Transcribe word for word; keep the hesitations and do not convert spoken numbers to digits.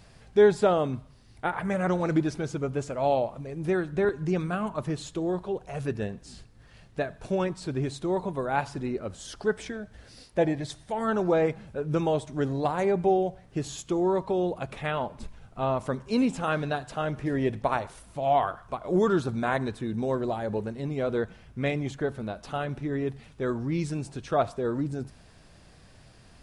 There's, um, I mean, I don't want to be dismissive of this at all. I mean, there, there, the amount of historical evidence that points to the historical veracity of Scripture, that it is far and away the most reliable historical account uh, from any time in that time period by far, by orders of magnitude more reliable than any other manuscript from that time period. There are reasons to trust. There are reasons